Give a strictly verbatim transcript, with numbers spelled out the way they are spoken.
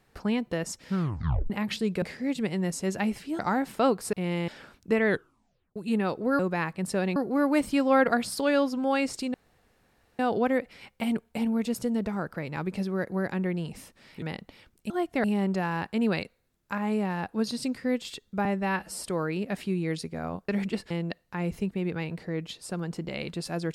plant this. Hmm. And actually go encouragement in this is I feel our folks in, that are, you know, we're go back. And so we're, we're with you, Lord, our soil's moist, you know, you know, what are, and, and we're just in the dark right now because we're, we're underneath. Amen. Like there. And, uh, anyway, I, uh, was just encouraged by that story a few years ago that are just, and I think maybe it might encourage someone today, just as we're